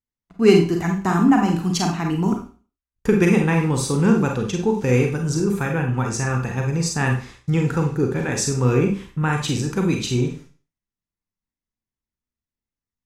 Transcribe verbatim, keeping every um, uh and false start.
quyền từ tháng tám năm hai nghìn không trăm hai mươi mốt. Thực tế hiện nay, một số nước và tổ chức quốc tế vẫn giữ phái đoàn ngoại giao tại Afghanistan nhưng không cử các đại sứ mới mà chỉ giữ các vị trí